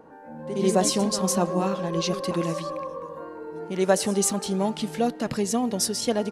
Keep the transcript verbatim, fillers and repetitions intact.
Élévation sans savoir la légèreté de la vie. Élévation des sentiments qui flottent à présent dans ce ciel à